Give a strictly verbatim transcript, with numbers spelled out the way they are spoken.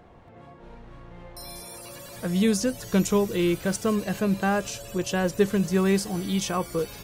I've used it to control a custom F M patch which has different delays on each output.